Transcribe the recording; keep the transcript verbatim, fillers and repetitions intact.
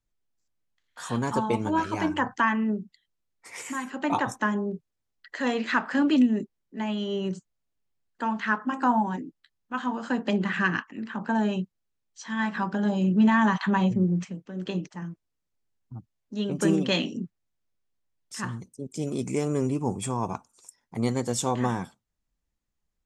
เขาน่าอ๋อจะเป็นมาเพราะว่าเขาเป็นหลายอย่างกัปตันไมาเขาเป็นเปล่ากัปตันเคยขับเครื่องบินในกองทัพมาก่อนว่าเขาก็เคยเป็นทหารเขาก็เลยใช่เขาก็เลยไม่น่าล่ะทำไมถึงถือปืนเก่งจังครับยิงจริงปืนเก่งๆใช่ค่ะจริงๆอีกเรื่องหนึ่งที่ผมชอบอ่ะอันเนี้ยน่าจะชอบมากค่ะ